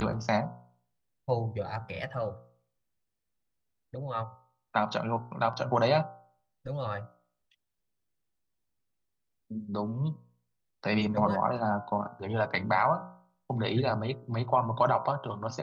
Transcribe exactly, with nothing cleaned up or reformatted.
Thiếu ánh sáng. Hù dọa kẻ thù, đúng không? Tao chọn cô, tao chọn cô đấy á. Đúng rồi. Đúng. Tại vì Đúng mòn rồi. mỏi đây là còn kiểu như là cảnh báo á. Không để ý là mấy mấy con mà có độc á thường nó sẽ